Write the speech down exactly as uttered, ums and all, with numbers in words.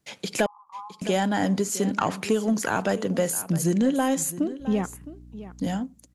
Ich glaube, gerne ein bisschen Aufklärungsarbeit im besten Sinne leisten, Ja, ja. ja?